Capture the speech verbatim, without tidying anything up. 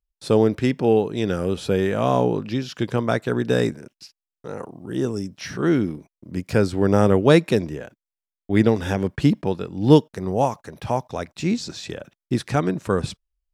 So when people, you know, say, oh, well, Jesus could come back every day, that's not really true because we're not awakened yet. We don't have a people that look and walk and talk like Jesus yet. He's coming for a